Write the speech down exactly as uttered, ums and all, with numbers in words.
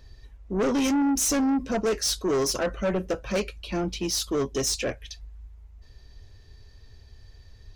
Williamson Public Schools are part of the Pike County School District.